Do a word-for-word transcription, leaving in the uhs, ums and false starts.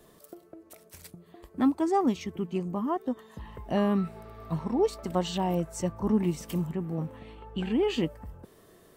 Нам казали, що тут їх багато. Е, Грусть вважається королівським грибом, і рижик